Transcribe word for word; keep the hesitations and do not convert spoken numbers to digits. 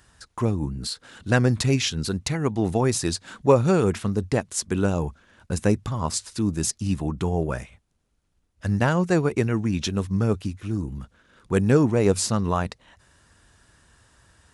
Groans, lamentations, and terrible voices were heard from the depths below as they passed through this evil doorway. And now they were in a region of murky gloom, where no ray of sunlight